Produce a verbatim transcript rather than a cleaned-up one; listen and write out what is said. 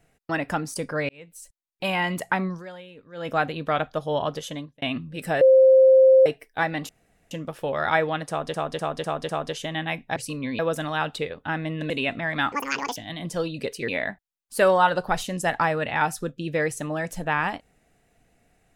when it comes to grades. And I'm really, really glad that you brought up the whole auditioning thing, because like I mentioned before, I wanted to audition, audition, audition, audition, and I, I've senior year, I wasn't allowed to. I'm in the midi at Marymount audition until you get to your year. So a lot of the questions that I would ask would be very similar to that.